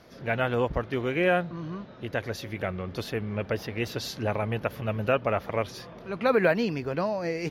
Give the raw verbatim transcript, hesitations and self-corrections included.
ganás los dos partidos que quedan uh-huh. y estás clasificando. Entonces me parece que eso es la herramienta fundamental para aferrarse. Lo clave es lo anímico, ¿no? Eh,